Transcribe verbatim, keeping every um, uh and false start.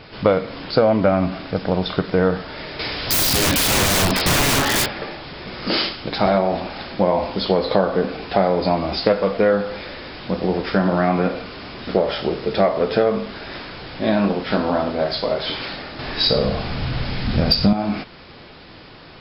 But, so I'm done. Got the little script there. The tile, well, this was carpet. Tile is on the step up there with a little trim around it, flush with the top of the tub, and a little trim around the backsplash. So, that's done.